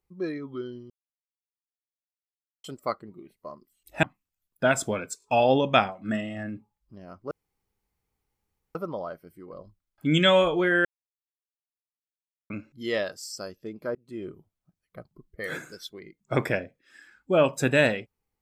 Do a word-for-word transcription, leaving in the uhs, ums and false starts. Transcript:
Video game. And fucking Goosebumps. That's what it's all about, man. Yeah. Living the life, if you will. You know what we're... Yes, I think I do. I think I'm prepared this week. Okay. Well, today,